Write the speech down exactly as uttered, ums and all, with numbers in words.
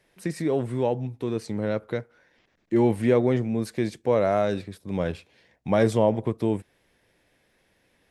Não sei se ouviu o álbum todo assim, mas na época eu ouvi algumas músicas esporádicas e tudo mais. Mas um álbum que eu tô